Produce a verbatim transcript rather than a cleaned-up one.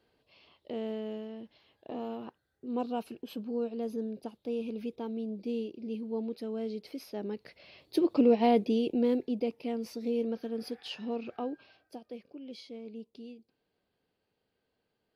آه آه مرة في الأسبوع لازم تعطيه الفيتامين دي اللي هو متواجد في السمك. توكله عادي، مام إذا كان صغير مثلا ست شهور، أو تعطيه كل ليكيد